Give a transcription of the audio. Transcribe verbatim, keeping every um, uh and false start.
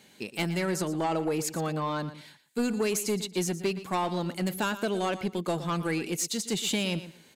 and there is a lot of waste going on. Food wastage is a big problem, and the fact that a lot of people go hungry, it's just a shame.